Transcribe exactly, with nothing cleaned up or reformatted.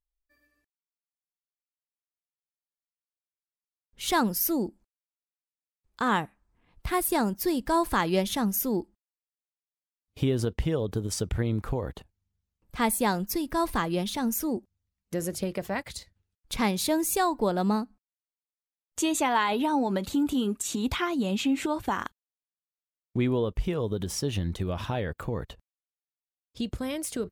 上诉。二，他向最高法院上诉。He has appealed to the Supreme Court. 他向最高法院上诉。Does it take effect? 产生效果了吗？接下来让我们听听其他延伸说法。We will appeal the decision to a higher court. He plans to